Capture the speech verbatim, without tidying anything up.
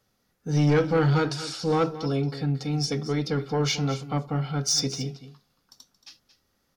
The Upper Hutt floodplain contains the greater portion of Upper Hutt City.